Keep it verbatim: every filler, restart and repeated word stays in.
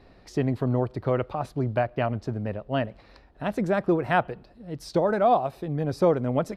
extending from North Dakota, possibly back down into the mid-Atlantic. That's exactly what happened. It started off in Minnesota, and then once it